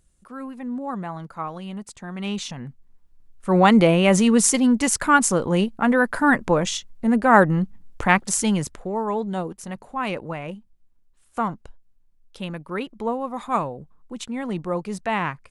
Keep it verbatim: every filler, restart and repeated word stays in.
grew even more melancholy in its termination. For one day, as he was sitting disconsolately under a currant bush in the garden, practicing his poor old notes in a quiet way, thump, came a great blow of a hoe which nearly broke his back.